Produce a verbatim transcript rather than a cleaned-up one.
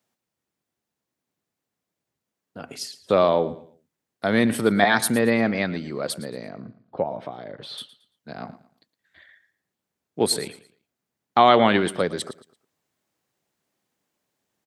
Nice. So I'm in for the Mass Mid-Am and the U S Mid-Am qualifiers now. We'll see. All I want to do is play this